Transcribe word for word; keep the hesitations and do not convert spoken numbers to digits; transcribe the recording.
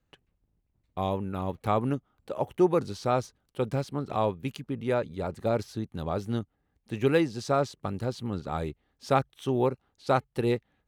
آو ناو تھاونہٕ تہٕ اکتوبر زٕ ساس ژۄدہَ منٛز آو وِکیٖپیٖڈیا یادگار سۭتۍ نوازنہٕ تہٕ جُلای زٕساس پندہَ منٛز آیہِ ستھَ، ژور، ستھَ، ترے۔